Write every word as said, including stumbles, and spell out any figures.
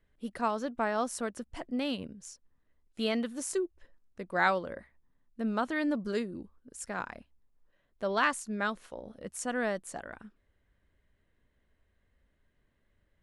He calls it by all sorts of pet names. The end of the soup, the growler, the mother in the blue, the sky, the last mouthful, et cetera, et cetera.